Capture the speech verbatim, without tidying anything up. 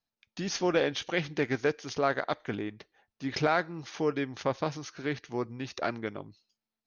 Dies wurde entsprechend der Gesetzeslage abgelehnt, die Klagen vor dem Verfassungsgericht wurden nicht angenommen.